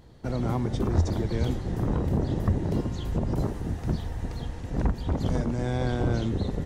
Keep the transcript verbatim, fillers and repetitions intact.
I don't know how much it is to get in. And then